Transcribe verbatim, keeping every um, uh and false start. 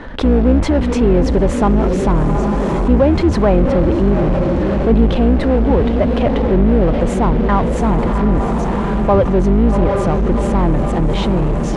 Making a winter of tears with a summer of sighs, he went his way until the evening, when he came to a wood that kept the mule of the sun outside its limits, while it was amusing itself with silence and the shades.